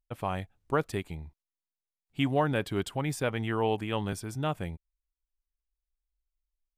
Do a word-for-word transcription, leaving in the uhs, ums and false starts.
breathtaking. He warned that to a twenty-seven-year-old illness is nothing.